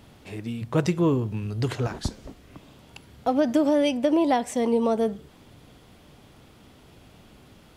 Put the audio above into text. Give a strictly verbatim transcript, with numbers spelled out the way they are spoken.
हेरी कतिको दुःख लाग्छ? अब दुःख एकदमै लाग्छ नि म त